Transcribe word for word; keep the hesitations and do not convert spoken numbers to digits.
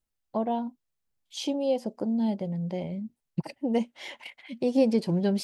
어라? 취미에서 끝나야 되는데. 근데 이게 인제 점점